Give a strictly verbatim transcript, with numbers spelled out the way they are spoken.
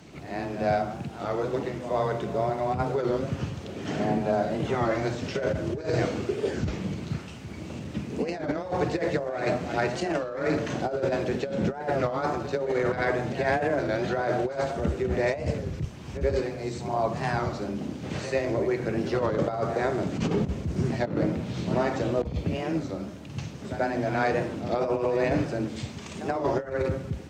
And uh, I was looking forward to going along with him and uh, enjoying this trip with him. We had no particular itinerary other than to just drive north until we arrived in Canada and then drive west for a few days, visiting these small towns and seeing what we could enjoy about them and having lunch in little inns and spending the night in other little inns, and no very